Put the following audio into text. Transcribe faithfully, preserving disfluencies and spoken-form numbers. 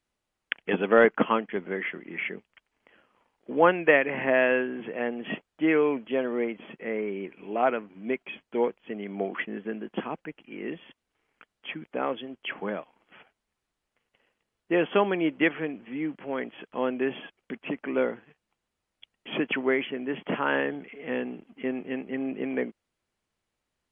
is a very controversial issue, one that has and still generates a lot of mixed thoughts and emotions, and the topic is two thousand twelve. There are so many different viewpoints on this particular situation, this time, and in, in, in, in the